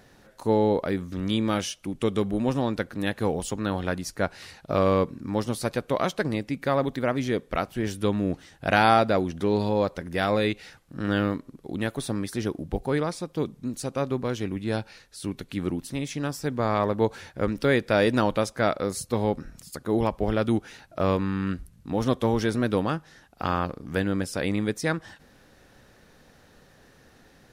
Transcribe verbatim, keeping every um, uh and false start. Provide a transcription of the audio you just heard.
Ako aj vnímaš túto dobu, možno len tak nejakého osobného hľadiska, uh, možno sa ťa to až tak netýka, lebo ty vravíš, že pracuješ z domu rád a už dlho a tak ďalej. Uh, nejako sa myslí, že upokojila sa, to, sa tá doba, že ľudia sú takí vrúcnejší na seba, alebo um, to je tá jedna otázka z toho, z takého uhla pohľadu um, možno toho, že sme doma a venujeme sa iným veciam.